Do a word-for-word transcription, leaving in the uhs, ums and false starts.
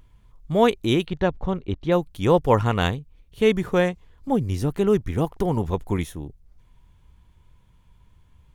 মই এই কিতাপখন এতিয়াও কিয় পঢ়া নাই সেই বিষয়ে মই নিজকে লৈ বিৰক্ত অনুভৱ কৰিছোঁ।